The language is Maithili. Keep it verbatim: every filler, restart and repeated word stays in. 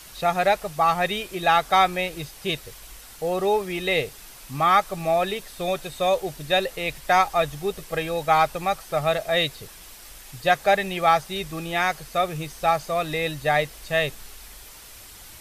शहरक बाहरी इलाकामे स्थित ऑरोविले माक मौलिक सोचसँ उपजल एकटा अजगुत प्रयोगात्मक शहर अछि, जकर निवासी दुनियाक सभ हिस्सासँ लेल जाइत छथि।